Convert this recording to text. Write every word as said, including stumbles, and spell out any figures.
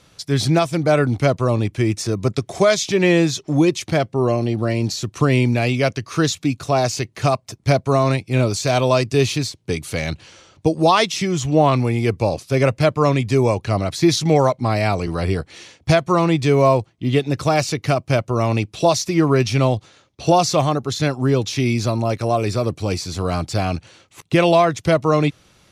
There's nothing better than pepperoni pizza, but the question is, which pepperoni reigns supreme? Now, you got the crispy, classic cupped pepperoni, you know, the satellite dishes, big fan. But why choose one when you get both? They got a pepperoni duo coming up. See, this is more up my alley right here. Pepperoni duo, you're getting the classic cup pepperoni, plus the original, plus one hundred percent real cheese, unlike a lot of these other places around town. Get a large pepperoni.